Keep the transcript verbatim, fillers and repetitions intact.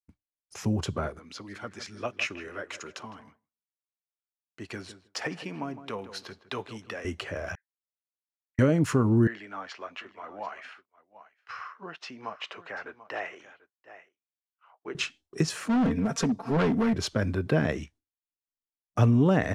thought about them. So we've had this luxury of extra time. Because taking my dogs to doggy daycare, going for a really nice lunch with my wife, pretty much took out a day, which is fine. That's a great way to spend a day. Unless